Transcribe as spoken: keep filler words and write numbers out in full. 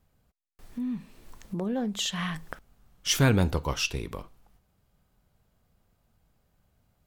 Hm, bolondság. S felment a kastélyba.